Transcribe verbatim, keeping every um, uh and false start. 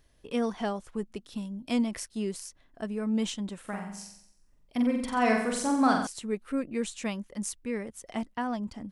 ill health with the king in excuse of your mission to France, and retire for some months to recruit your strength and spirits at Allington.